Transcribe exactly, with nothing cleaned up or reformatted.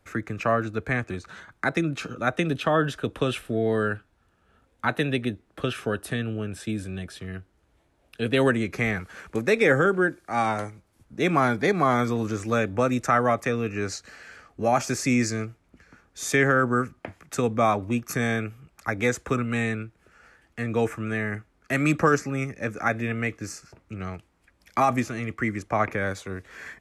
freaking Chargers, the Panthers. I think the, I think the Chargers could push for. I think they could push for a ten-win season next year if they were to get Cam. But if they get Herbert, uh, they might they might as well just let Buddy Tyrod Taylor just watch the season, sit Herbert till about week ten. I guess put him in and go from there. And me personally, if I didn't make this, you know, obviously any previous podcast or